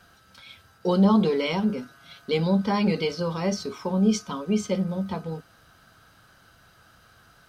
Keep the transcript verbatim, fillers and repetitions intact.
Au nord de l'Ergue, les montagnes des Aurès fournissent un ruissellement abondant.